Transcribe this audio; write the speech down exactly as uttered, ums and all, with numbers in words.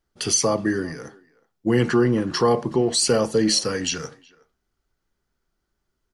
to Siberia, wintering in tropical Southeast Asia.